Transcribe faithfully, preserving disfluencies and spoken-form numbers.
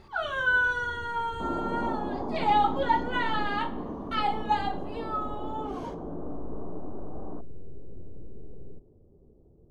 เจลเพื่อนรัก I love you